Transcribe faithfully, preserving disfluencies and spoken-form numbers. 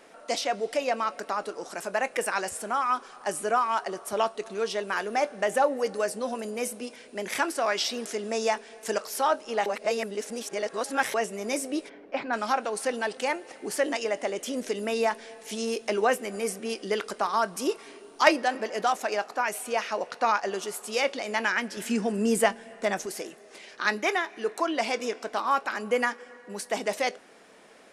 تشابكية مع القطاعات الأخرى، فبركز على الصناعة، الزراعة، الاتصالات، تكنولوجيا المعلومات، بزود وزنهم النسبي من خمسة وعشرين بالمئة في الاقتصاد إلى وزن نسبي. احنا النهارده وصلنا لكام؟ وصلنا إلى ثلاثين بالمئة في الوزن النسبي للقطاعات دي، أيضا بالإضافة إلى قطاع السياحة وقطاع اللوجستيات، لأن أنا عندي فيهم ميزة تنافسية. عندنا لكل هذه القطاعات عندنا مستهدفات